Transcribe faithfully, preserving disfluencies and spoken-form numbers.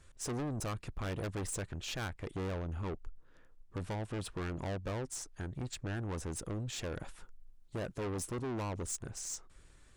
Saloons occupied every second shack at Yale and Hope. Revolvers were in all belts, and each man was his own sheriff. Yet there was little lawlessness.